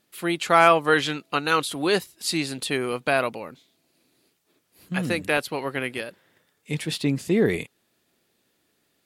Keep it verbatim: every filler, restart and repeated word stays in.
free trial version announced with Season two of Battleborn. Hmm. I think that's what we're going to get. Interesting theory.